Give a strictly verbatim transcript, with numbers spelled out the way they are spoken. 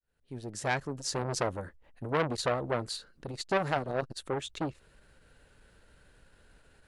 He was exactly the same as ever, and Wendy saw at once that he still had all his first teeth.